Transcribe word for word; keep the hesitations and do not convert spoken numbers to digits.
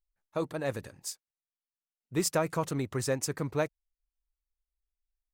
Hope and evidence. This dichotomy presents a complex